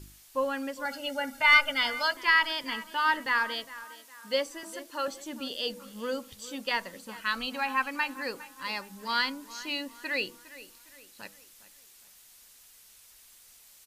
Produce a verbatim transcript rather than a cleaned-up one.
But when Miss Martini went back and I looked at it and I thought about it, this is supposed to be a group together. So how many do I have in my group? I have one, two, three.